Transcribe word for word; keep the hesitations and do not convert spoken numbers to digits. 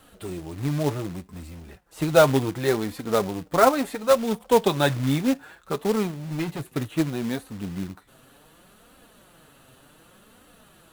то его не может быть на земле. Всегда будут левые, всегда будут правые, всегда будет кто-то над ними, который метит в причинное место дубинкой.